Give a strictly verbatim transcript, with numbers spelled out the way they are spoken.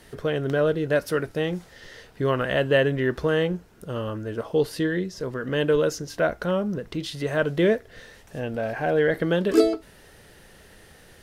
playing the melody, that sort of thing. If you want to add that into your playing, um, there's a whole series over at mando lessons dot com that teaches you how to do it, and I highly recommend it.